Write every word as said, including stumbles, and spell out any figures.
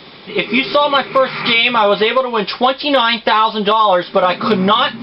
If you saw my first game, I was able to win twenty-nine thousand dollars, but I could not